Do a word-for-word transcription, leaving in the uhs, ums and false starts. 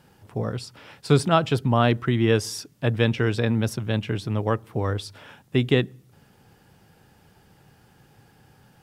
force. So it's not just my previous adventures and misadventures in the workforce. They get